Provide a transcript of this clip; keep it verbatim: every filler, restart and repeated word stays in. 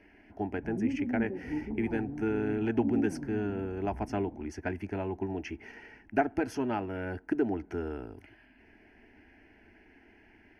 competențe și care, evident, le dobândesc la fața locului, se califică la locul muncii. Dar personal, cât de mult